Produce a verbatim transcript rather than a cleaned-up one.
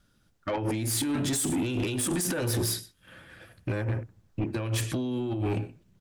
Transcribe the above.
ao vício de, sub- em, em substâncias, né? Então, tipo,